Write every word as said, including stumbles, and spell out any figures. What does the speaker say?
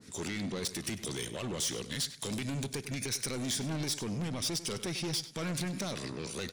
recurriendo a este tipo de evaluaciones, combinando técnicas tradicionales con nuevas estrategias para enfrentar los retos.